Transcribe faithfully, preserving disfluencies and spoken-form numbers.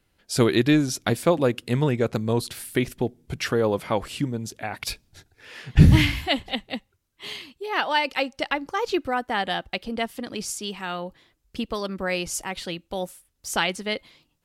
So it is, I felt like Emily got the most faithful portrayal of how humans act. Yeah, well, I, I, I'm glad you brought that up. I can definitely see how people embrace actually both sides of it.